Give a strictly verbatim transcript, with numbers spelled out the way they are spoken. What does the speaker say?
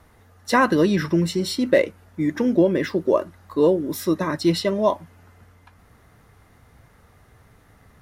嘉德艺术中心西北与中国美术馆隔五四大街相望。